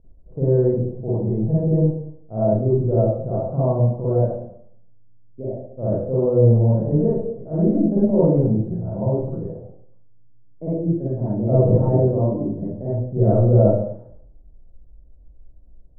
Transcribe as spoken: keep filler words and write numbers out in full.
Carrie for J Tenkin, uh, yogi josh dot com, correct? Yes. Alright, still early in the morning. Is it, are you in Central or are you in Eastern time? I always forget. In Eastern time, yeah. Okay. I was all Eastern. Yeah, I was, uh,